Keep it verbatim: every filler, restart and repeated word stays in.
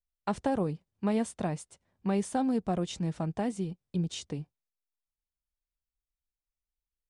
А второй – моя страсть, мои самые порочные фантазии и мечты.